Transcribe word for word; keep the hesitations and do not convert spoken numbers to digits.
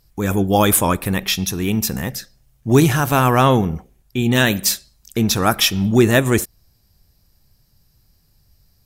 we have a Wi-Fi connection to the internet. We have our own innate interaction with everything.